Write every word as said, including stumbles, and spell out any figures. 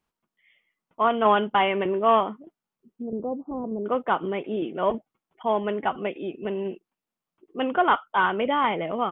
พอนอนไปมันก็มันก็ภาพมันก็กลับมาอีกแล้วพอมันกลับมาอีกมันมันก็หลับตาไม่ได้แล้วอะ